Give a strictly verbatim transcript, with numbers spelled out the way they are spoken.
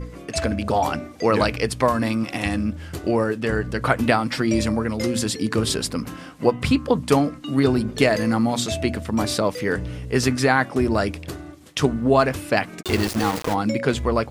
it's going to be gone, or yeah. like it's burning, and or they're they're cutting down trees and we're going to lose this ecosystem. What people don't really get, and I'm also speaking for myself here, is exactly like to what effect it is now gone, because we're like,